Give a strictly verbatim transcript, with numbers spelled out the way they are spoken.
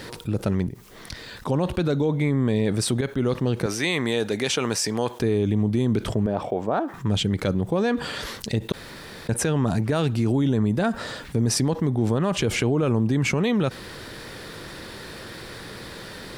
לתלמידים. עקרונות פדגוגיים וסוגי פעילויות מרכזיים, יהיה דגש על משימות לימודיים בתחומי החובה, מה שמיקדנו קודם, ייצר מאגר גירוי למידה ומשימות מגוונות שיאפשרו ללומדים שונים